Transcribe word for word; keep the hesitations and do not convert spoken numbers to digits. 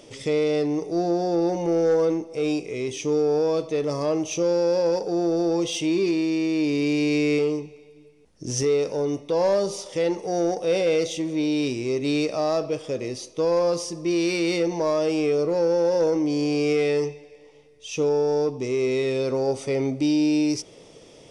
Chen umon ei eshot el hansho ushi Ze ontos chen u eshviri ab Christos bi mairomi Sho berofem bis